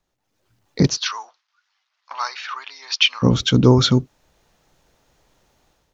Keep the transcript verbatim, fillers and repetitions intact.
It's true, life really is generous to those who